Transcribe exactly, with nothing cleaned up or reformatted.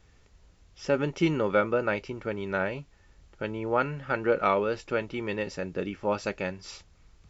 seventeen November nineteen twenty nine twenty one hundred hours twenty minutes and thirty four Seconds